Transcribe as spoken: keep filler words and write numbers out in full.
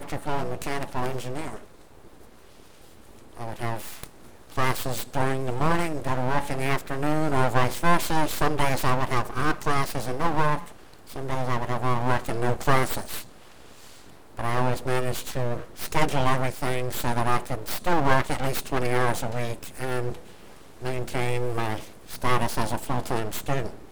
electrical and mechanical engineer. I would have classes during the morning, go to work in the afternoon, or vice versa. Some days I would have odd classes and no work. Some days I would have all work and no classes. But I always managed to schedule everything so that I could still work at least twenty hours a week and maintain my status as a full-time student.